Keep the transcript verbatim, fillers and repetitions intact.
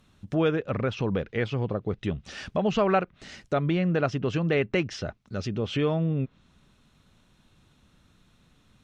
puede resolver. Eso es otra cuestión. Vamos a hablar también de la situación de Etexa, la situación